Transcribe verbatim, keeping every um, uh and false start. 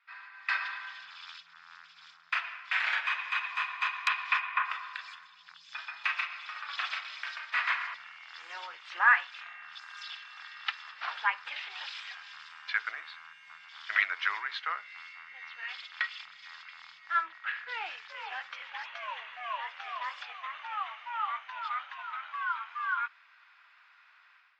You know what it's like? It's like Tiffany's. Tiffany's? You mean the jewelry store? That's right. I'm crazy about Tiffany's.